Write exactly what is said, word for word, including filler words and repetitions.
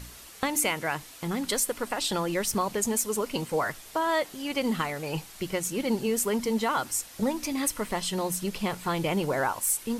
I'm Sandra, and I'm just the professional your small business was looking for. But you didn't hire me because you didn't use LinkedIn Jobs. LinkedIn has professionals you can't find anywhere else, including